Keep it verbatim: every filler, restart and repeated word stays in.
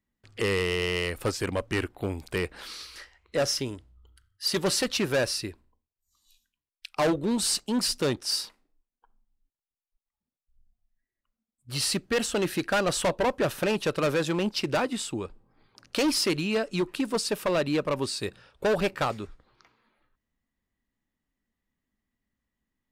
é, fazer uma pergunta. É assim, se você tivesse alguns instantes de se personificar na sua própria frente através de uma entidade sua, quem seria e o que você falaria para você? Qual o recado?